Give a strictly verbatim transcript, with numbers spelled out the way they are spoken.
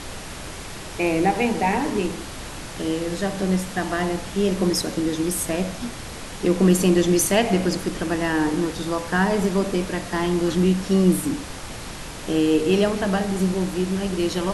É, na verdade, eu já estou nesse trabalho aqui, ele começou aqui em dois mil e sete. Eu comecei em dois mil e sete, depois eu fui trabalhar em outros locais e voltei para cá em dois mil e quinze. É, ele é um trabalho desenvolvido na igreja local.